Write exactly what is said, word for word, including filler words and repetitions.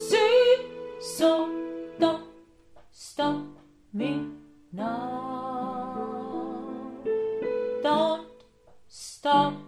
Si sotto sto me now. Don't stop.